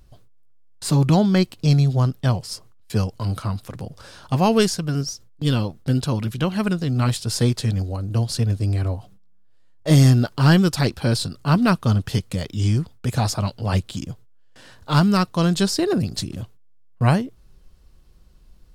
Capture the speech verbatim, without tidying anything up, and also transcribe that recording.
So don't make anyone else feel uncomfortable. I've always been, you know, been told if you don't have anything nice to say to anyone, don't say anything at all. And I'm the type person, I'm not going to pick at you because I don't like you. I'm not going to just say anything to you, right?